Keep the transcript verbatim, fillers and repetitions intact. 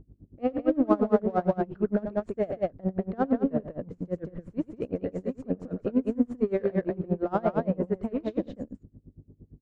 Anyone wondered why he could not accept and be done with it instead of persisting in a sequence of insincere and even lying hesitations?